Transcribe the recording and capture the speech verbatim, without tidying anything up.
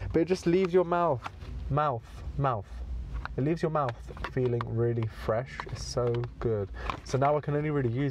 but it just leaves your mouth, mouth, mouth. It leaves your mouth feeling really fresh. It's so good. So now I can only really use